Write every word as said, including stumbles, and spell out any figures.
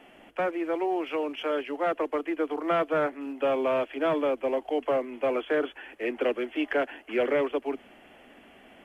Estadi de Luz, on s'ha jugat el partit de tornada de la final de la Copa de les Cercs entre el Benfica i el Reus Deportiu.